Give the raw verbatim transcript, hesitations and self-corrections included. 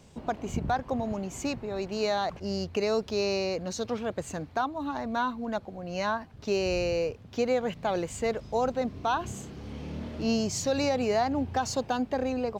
Participar como municipio hoy día, y creo que nosotros representamos además una comunidad que quiere restablecer orden, paz y solidaridad en un caso tan terrible como